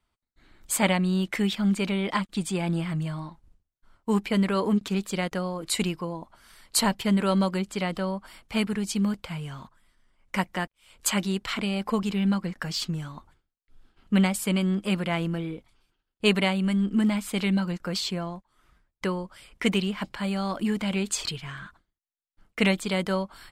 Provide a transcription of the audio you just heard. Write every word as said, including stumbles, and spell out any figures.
사람이 그 형제를 아끼지 아니하며 우편으로 움킬지라도 줄이고 좌편으로 먹을지라도 배부르지 못하여 각각 자기 팔의 고기를 먹을 것이며, 므낫세는 에브라임을, 에브라임은 므낫세를 먹을 것이요 또 그들이 합하여 유다를 치리라. 그럴지라도